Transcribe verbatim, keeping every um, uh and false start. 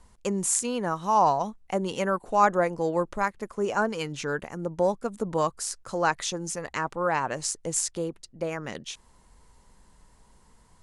Encina Hall and the inner quadrangle were practically uninjured, and the bulk of the books, collections, and apparatus escaped damage.